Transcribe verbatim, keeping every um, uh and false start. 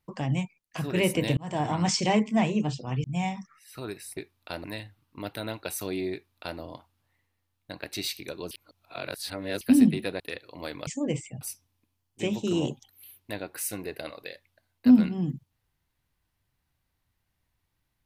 とかね、そう隠れててですね。まだあんまうん。知られてないいい場所がありね。そうです。あのね、またなんかそういう、あの、なんか知識がござあら、しゃべらうん。かせていただいて思いまそうですよ。す。で、ぜひ。僕も長く住んでたので、多分うんうん。